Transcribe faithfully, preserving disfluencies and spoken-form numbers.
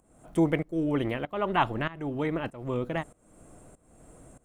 จูนเป็นกูอะไรเงี้ยแล้วก็ลองด่าหัวหน้าดูเว้ยมันอาจจะเวิร์กก็ได้